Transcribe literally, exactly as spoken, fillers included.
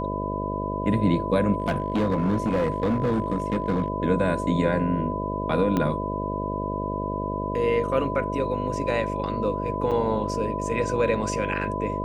¿Quieres ir a jugar un partido con música de fondo o un concierto con pelotas así que van para todos lados? Eh, jugar un partido con música de fondo es como sería súper emocionante.